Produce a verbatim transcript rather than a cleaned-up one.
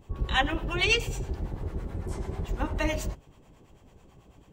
Allô, police? Je m'appelle